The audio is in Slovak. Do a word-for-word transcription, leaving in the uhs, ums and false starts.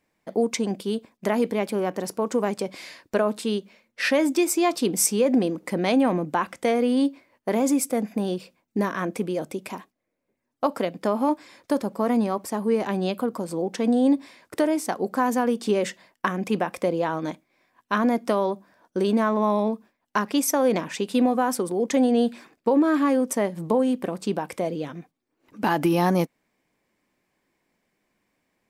účinky, drahí priatelia, teraz počúvajte, proti šesťdesiatsedem kmeňom baktérií rezistentných na antibiotika. Okrem toho, toto korenie obsahuje aj niekoľko zlúčenín, ktoré sa ukázali tiež antibakteriálne. Anetol, linalol a kyselina šikimová sú zlúčeniny pomáhajúce v boji proti baktériám. Badian je